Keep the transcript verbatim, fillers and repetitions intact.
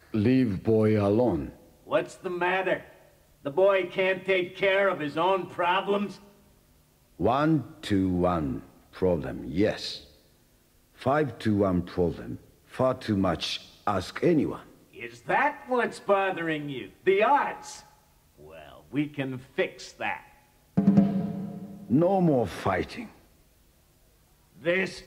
Leave boy alone. What's the matter? The boy can't take care of his own problems? One to one problem, yes. Five to one problem. Far too much, ask anyone. Is that what's bothering you? The odds? Well, we can fix that. No more fighting. This